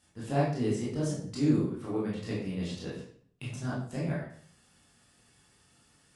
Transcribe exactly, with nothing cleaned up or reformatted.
The fact is, it doesn't do for women to take the initiative. It's not fair.